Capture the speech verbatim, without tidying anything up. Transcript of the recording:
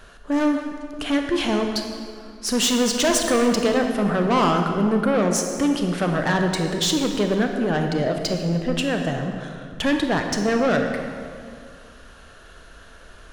Well, can't be helped. So she was just going to get up from her log when the girls, thinking from her attitude that she had given up the idea of taking a picture of them, turned back to their work.